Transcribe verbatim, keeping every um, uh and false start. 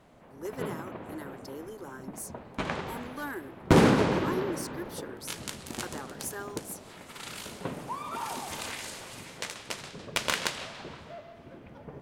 live it out in our daily lives, and learn and apply the scriptures about ourselves,